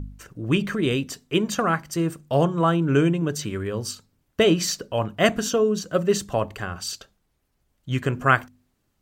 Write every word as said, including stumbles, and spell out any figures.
we create interactive online learning materials based on episodes of this podcast. You can practice